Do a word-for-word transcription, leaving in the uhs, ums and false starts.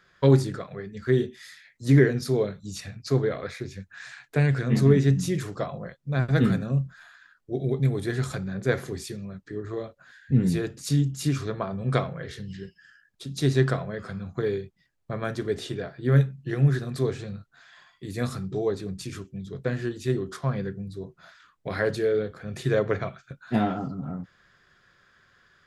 高级岗位，你可以一个人做以前做不了的事情，但是可能作为一些基嗯础岗位，那他可嗯能我我那我觉得是很难再复兴了。比如说一些嗯基基础的码农岗位，甚至这这些岗位可能会慢慢就被替代，因为人工智能做的事情呢已经很多这种基础工作，但是一些有创意的工作，我还是觉得可能替代不了的。嗯嗯嗯嗯。